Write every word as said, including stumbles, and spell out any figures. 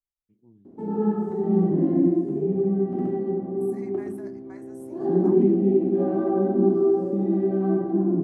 Sei, mas, mas assim, ao mesmo...